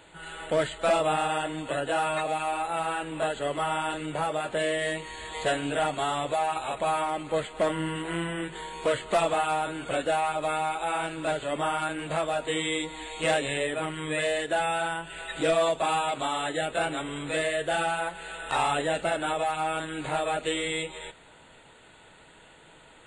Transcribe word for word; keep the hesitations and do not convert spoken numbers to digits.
पुष्पवान् प्रजावान् वशुमान् भवते चन्द्रमा वा अपाम् पुष्पम् पुष्पवान् प्रजावान् वशुमान् भवति य एवम् वेद योपामायतनम् वेद आयतनवान् भवति